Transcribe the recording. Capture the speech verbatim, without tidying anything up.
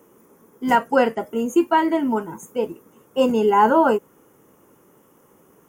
La puerta principal del monasterio, en el lado oeste.